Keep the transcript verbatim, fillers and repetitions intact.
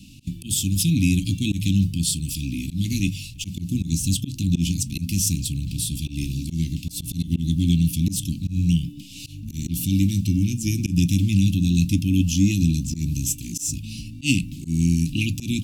possono fallire o quelle che non possono fallire. Magari c'è qualcuno che sta ascoltando e dice in che senso non posso fallire? Vuol dire che posso fare quello che voglio e non fallisco? No. Eh, il fallimento di un'azienda è determinato dalla tipologia dell'azienda stessa e eh, l'alternativa